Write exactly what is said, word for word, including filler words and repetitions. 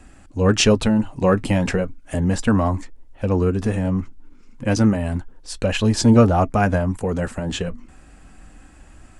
Lord Chiltern, Lord Cantrip, and Mister Monk had alluded to him as a man specially singled out by them for their friendship.